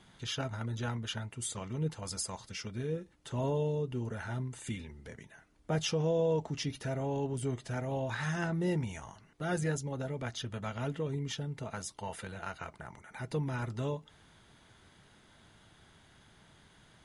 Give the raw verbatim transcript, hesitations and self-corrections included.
که شب همه جمع بشن تو سالن تازه ساخته شده تا دور هم فیلم ببینن. بچه ها کوچیکترا بزرگترا همه میان. بعضی از مادرها بچه به بغل راهی میشن تا از قافله عقب نمونن. حتی مردا